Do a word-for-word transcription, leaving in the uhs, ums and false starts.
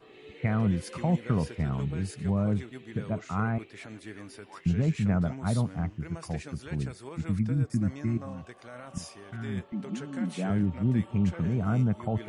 counties, cultural counties, was that I, now that I don't act as a culture police. Because you need to the values really came from me. I'm the culture